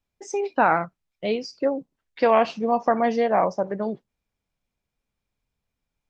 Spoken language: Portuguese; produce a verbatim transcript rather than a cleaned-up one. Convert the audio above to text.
Acrescentar. É isso que eu, que eu acho de uma forma geral, sabe? Não,